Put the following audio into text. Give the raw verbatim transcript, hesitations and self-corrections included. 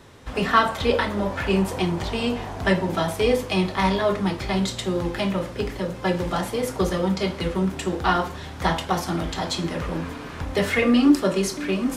We have three animal prints and three Bible verses, and I allowed my client to kind of pick the Bible verses because I wanted the room to have that personal touch in the room. The framing for these prints